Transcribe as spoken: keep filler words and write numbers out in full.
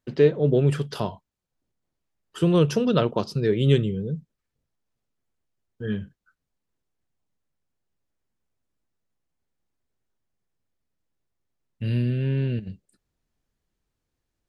때, 어, 몸이 좋다. 그 정도는 충분히 나올 것 같은데요, 이 년이면은? 네. 음,